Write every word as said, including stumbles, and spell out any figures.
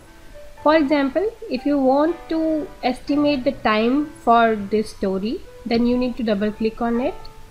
For example, if you want to estimate the time for this story, then you need to double click on it